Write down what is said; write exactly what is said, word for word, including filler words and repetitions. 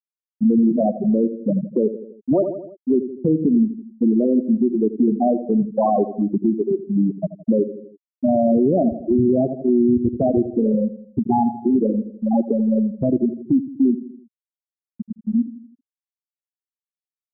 And then you have the most stuff. So what was taken in the land from digital to has been applied to the digital to most? Uh, yeah, we actually decided to combine freedom and try to get two schools.